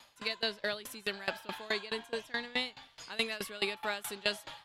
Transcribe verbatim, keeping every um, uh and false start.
to get those early season reps before we get into the tournament. I think that was really good for us, and just